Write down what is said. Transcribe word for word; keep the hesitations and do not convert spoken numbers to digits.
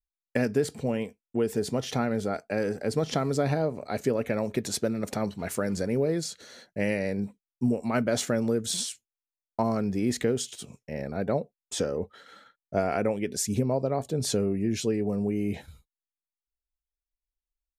at this point, with as much time as I as, as much time as I have, I feel like I don't get to spend enough time with my friends anyways. And my best friend lives on the East Coast and I don't, so uh, I don't get to see him all that often. So usually when we